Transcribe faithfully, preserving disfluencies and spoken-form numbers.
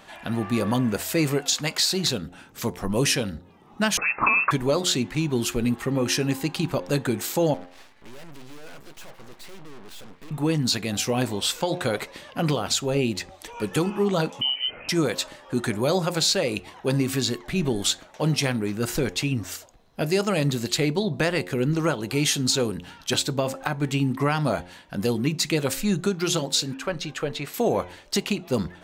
and will be among the favourites next season for promotion. National could well see Peebles winning promotion if they keep up their good form. They end the year at the top of the table with some big wins against rivals Falkirk and Lass Wade, but don't rule out Stewart, who could well have a say when they visit Peebles on January the thirteenth. At the other end of the table, Berwick are in the relegation zone, just above Aberdeen Grammar, and they'll need to get a few good results in twenty twenty-four to keep them